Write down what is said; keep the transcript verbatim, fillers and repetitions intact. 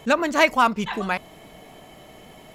แล้วมันใช่ความผิดกูไหม